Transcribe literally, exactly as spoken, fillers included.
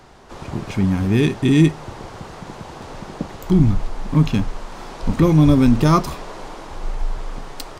Je vais y arriver. Et... boum. Ok. Donc là, on en a vingt-quatre.